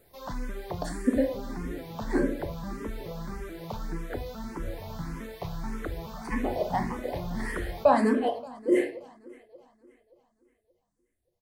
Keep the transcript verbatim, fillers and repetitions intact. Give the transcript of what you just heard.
太好了，太好了，不然的话。